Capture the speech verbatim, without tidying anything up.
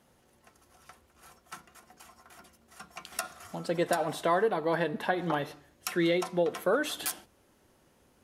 Once I get that one started, I'll go ahead and tighten my three eighths bolt first.